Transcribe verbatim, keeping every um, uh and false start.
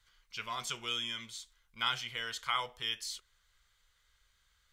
Javonte Williams, Najee Harris, Kyle Pitts.